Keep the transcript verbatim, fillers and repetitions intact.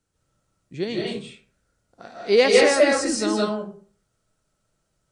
Gente, essa, essa é a decisão.